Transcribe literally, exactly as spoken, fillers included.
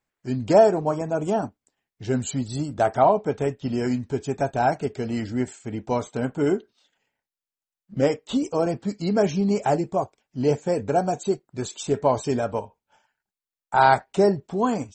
une guerre au Moyen-Orient. Je me suis dit, d'accord, peut-être qu'il y a eu une petite attaque et que les Juifs ripostent un peu, mais qui aurait pu imaginer à l'époque l'effet dramatique de ce qui s'est passé là-bas? À quel point